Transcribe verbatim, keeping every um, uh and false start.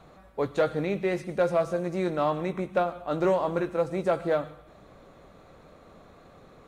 ਉਹ चख नहीं टेस्ट किया साध संगत जी, नाम नहीं पीता, अंदरों अमृत रस नहीं चखिया।